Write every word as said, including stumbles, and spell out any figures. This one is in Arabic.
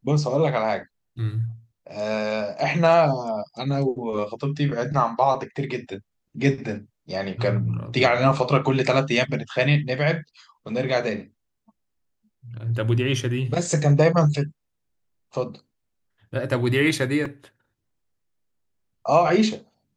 بص هقول لك على حاجه. امم. آه، احنا انا وخطيبتي بعدنا عن بعض كتير جدا جدا، يعني يا كان نهار بتيجي ابيض. علينا فتره كل ثلاث ايام بنتخانق نبعد ونرجع تاني. طب ودي عيشه دي؟ بس كان دايما في. اتفضل. لا طب ودي عيشه ديت؟ اه عيشه.